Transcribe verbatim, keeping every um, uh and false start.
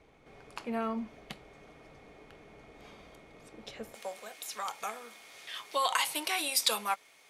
You know, some kissable lips right there. Well, I think I used all my